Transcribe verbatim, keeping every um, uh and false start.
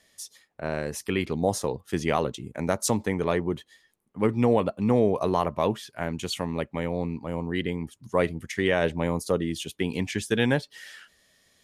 uh, skeletal muscle physiology, and that's something that I would would know know a lot about, um, just from like my own my own reading, writing for Triage, my own studies, just being interested in it.